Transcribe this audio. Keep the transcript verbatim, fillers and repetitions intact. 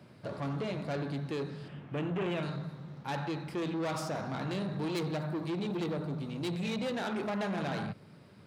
tak condemn kalau kita benda yang ada keluasan, makna boleh berlaku gini, boleh berlaku gini. Negeri dia nak ambil pandangan lain,